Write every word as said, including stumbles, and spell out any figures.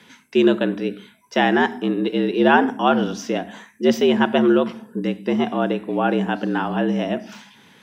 तीनों country, China, Iran और रसिया। जैसे यहाँ पे हम लोग देखते हैं और एक वर्ड यहाँ पे नावल है,